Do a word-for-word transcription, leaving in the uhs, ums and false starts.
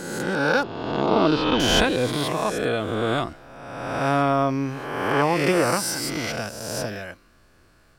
Um, ja, deras säljare.